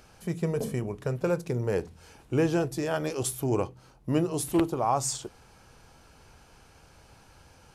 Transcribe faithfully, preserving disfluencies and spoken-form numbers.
في كلمة فيبل كان ثلاث كلمات. ليجند يعني أسطورة، من أسطورة العصر